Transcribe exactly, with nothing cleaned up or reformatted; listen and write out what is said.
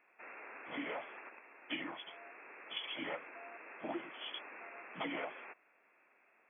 Yes. Yes. Yes. Please. Yes.